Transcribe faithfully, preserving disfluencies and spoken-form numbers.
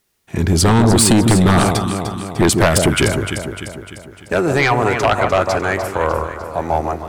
And his own received him not. Here's Pastor Jim. The other thing I want to talk about tonight for a moment